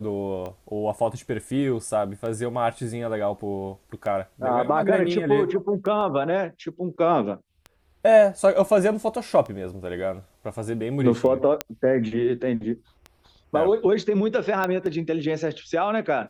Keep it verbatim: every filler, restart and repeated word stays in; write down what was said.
do, ou a foto de perfil, sabe? Fazer uma artezinha legal pro, pro cara. Ah, bacana, tipo, tipo um Canva, né? Tipo um Canva. É, só eu fazia no Photoshop mesmo, tá ligado? Pra fazer bem bonito. No Photo... Entendi, entendi. Mas é. Hoje tem muita ferramenta de inteligência artificial, né, cara?